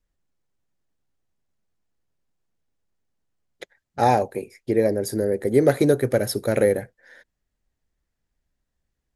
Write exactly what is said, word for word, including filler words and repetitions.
Ah, ok, quiere ganarse una beca. Yo imagino que para su carrera.